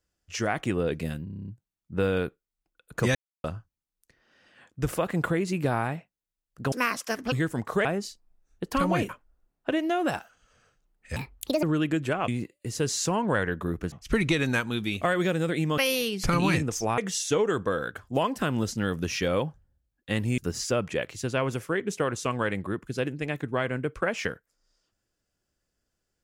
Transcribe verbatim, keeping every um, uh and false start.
Dracula again. The yeah. the fucking crazy guy. Go Master. Hear from Chris. It's Tom, Tom Waits. Waits. I didn't know that. Yeah. He does a really good job. He, it says songwriter group. It's pretty good in that movie. All right, we got another email. Tom Waits. The Fly. Greg Soderberg, longtime listener of the show, and he's the subject. He says, I was afraid to start a songwriting group because I didn't think I could write under pressure.